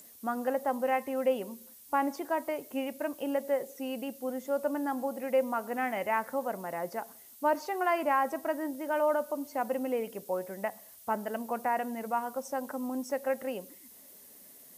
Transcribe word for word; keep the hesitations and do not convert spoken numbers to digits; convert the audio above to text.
മംഗലത്തമ്പുരാട്ടിയുടെയും പനച്ചിക്കാട്ട് കിഴിപ്രം ഇല്ലത്ത് C D Purushothaman നമ്പൂതിരിയുടെ മകനാണ് രാഘവവർമ്മ രാജ. വർഷങ്ങളായി രാജപ്രതിനിധികളോടൊപ്പം ശബരിമലയിലേക്ക് പോയിട്ടുണ്ട്. പന്തളം കൊട്ടാരം നിർവാഹക സംഘം മുൻ സെക്രട്ടറിയും